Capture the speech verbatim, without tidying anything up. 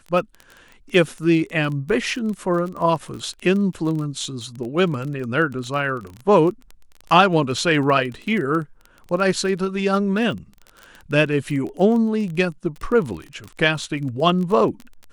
But if the ambition for an office influences the women in their desire to vote, I want to say right here what I say to the young men, that if you only get the privilege of casting one vote,